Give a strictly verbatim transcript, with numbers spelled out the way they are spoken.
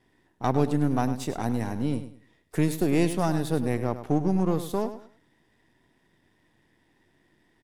아버지는 많지 아니하니 그리스도 예수 안에서 내가 복음으로써